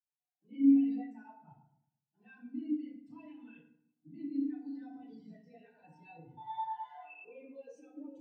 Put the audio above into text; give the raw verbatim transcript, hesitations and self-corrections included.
Nini alileta hapa? Na mimi fireman, mimi nitakuja hapa nijitetee na kazi yangu. We will support